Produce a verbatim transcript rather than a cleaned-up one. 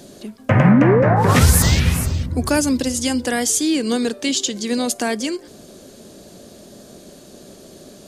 Указом президента России номер тысяча девяносто один